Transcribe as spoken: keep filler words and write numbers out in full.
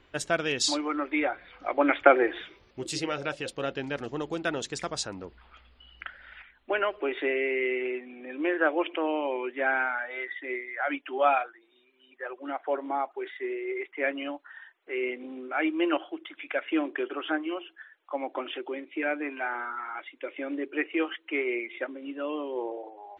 Buenas tardes. Muy buenos días. Buenas tardes. Muchísimas gracias por atendernos. Bueno, cuéntanos, ¿qué está pasando? Bueno, pues eh, en el mes de agosto ya es eh, habitual y, y de alguna forma pues eh, este año eh, hay menos justificación que otros años como consecuencia de la situación de precios que se han venido